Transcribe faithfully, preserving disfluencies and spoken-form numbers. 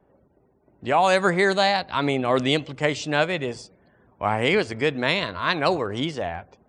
Y'all ever hear that? I mean, or the implication of it is, well, he was a good man. I know where he's at.